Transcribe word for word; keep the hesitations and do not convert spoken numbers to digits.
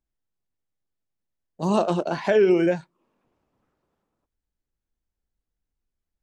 اه، آه، حلو ده.